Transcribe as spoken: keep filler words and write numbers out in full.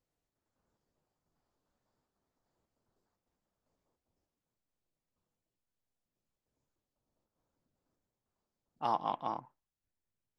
啊啊啊！